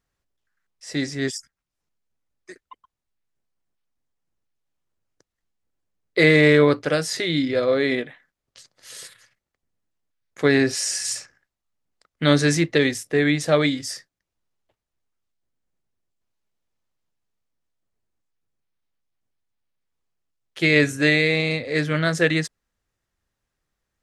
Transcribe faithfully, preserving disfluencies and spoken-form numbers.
Sí, sí, es. Eh, otra sí, a ver, pues no sé si te viste Vis a Vis. Que es de, es una serie